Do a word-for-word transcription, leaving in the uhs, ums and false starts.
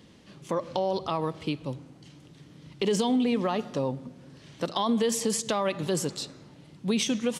for all our people. It is only right, though, that on this historic visit, we should reflect